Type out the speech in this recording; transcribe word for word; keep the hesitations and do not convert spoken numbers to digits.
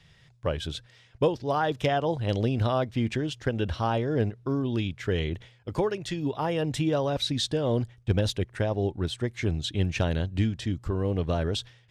prices. Both live cattle and lean hog futures trended higher in early trade. According to I N T L F C Stone, domestic travel restrictions in China due to coronavirus